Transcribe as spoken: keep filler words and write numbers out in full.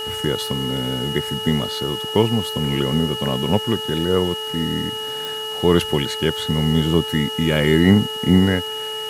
απευθεία στον ε, διευθυντή μας εδώ του κόσμου, στον Λεωνίδα τον Αντωνόπουλο, και λέω ότι χωρίς πολλή σκέψη νομίζω ότι η Irene είναι